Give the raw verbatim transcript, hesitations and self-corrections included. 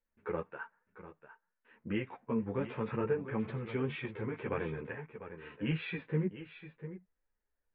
그렇다. 그렇다. 미 국방부가 전산화된 병창 지원 시스템을 개발했는데 이 시스템이 이 시스템이